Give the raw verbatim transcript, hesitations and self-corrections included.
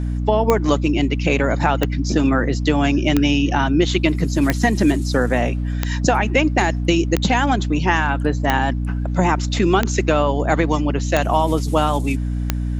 forward-looking indicator of how the consumer is doing in the uh, Michigan Consumer Sentiment Survey. So I think that the, the challenge we have is that perhaps two months ago, everyone would have said all is well. We